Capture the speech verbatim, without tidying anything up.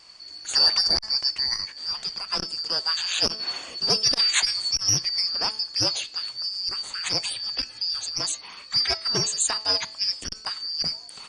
Suatu kelompok adalah yang diberikan di dua bahasa yang dibahas di dalam kehidupan. Mas, mas, mas, ada sesuatu